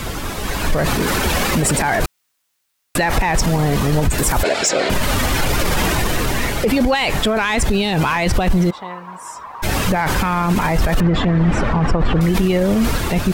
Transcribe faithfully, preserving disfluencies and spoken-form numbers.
in this entire episode. That past one, and what was the top of the episode? If you're black, join I S B M, I S Black Musicians dot com, I S Black Musicians on social media. Thank you